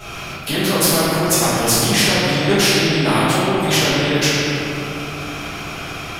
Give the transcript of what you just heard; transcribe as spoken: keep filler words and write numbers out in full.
Gehen wir uns mal kurz an, wie stabil ist die NATO, wie stabil ist